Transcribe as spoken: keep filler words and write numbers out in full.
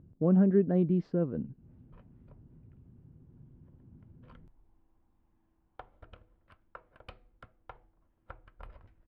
one hundred ninety-seven,